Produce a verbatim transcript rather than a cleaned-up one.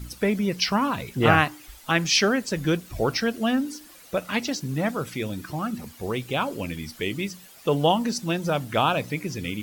It's maybe a try. Yeah. I, I'm sure it's a good portrait lens, but I just never feel inclined to break out one of these babies. The longest lens I've got, I think, is an eighty.